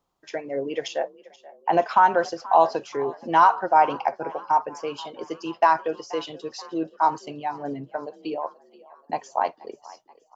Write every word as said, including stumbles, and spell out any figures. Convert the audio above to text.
nurturing their leadership. And the converse is also true. Not providing equitable compensation is a de facto decision to exclude promising young women from the field. Next slide, please.